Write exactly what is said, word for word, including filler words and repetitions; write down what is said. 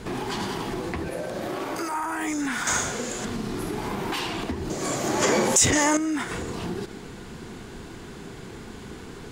nine, ten.